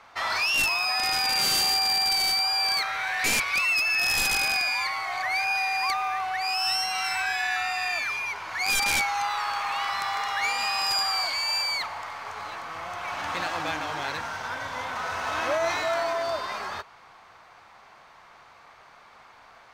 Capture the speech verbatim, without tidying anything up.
Kinakabahan ako, Mare.